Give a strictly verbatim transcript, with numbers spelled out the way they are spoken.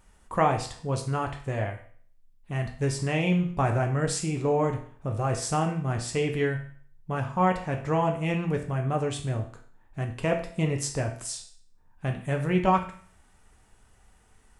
Christ was not there. And this name, by thy mercy, Lord, of thy Son, my Saviour, my heart had drawn in with my mother's milk, and kept in its depths, and every doctrine